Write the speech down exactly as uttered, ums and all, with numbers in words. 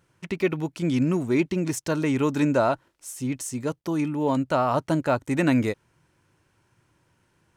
Ticket booking ಇನ್ನೂ waiting ಲಿಸ್ಟಲ್ಲೇ ಇರೋದ್ರಿಂದ seat ಸಿಗತ್ತೋ ಇಲ್ವೋ ಅಂತ ಆತಂಕ ಆಗ್ತಿದೆ ನಂಗೆ.